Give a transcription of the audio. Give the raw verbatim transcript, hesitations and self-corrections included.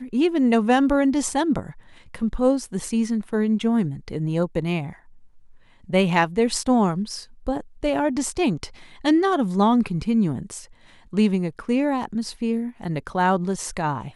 even November and December, compose the season for enjoyment in the open air. They have their storms, but they are distinct and not of long continuance, leaving a clear atmosphere and a cloudless sky.